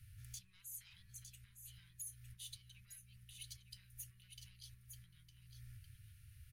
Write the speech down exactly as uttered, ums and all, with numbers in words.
Die Masse eines Atomkerns entsteht überwiegend durch die Interaktion der Teilchen miteinander.